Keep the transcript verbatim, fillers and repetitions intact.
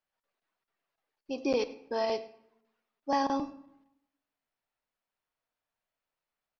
He did, but — well...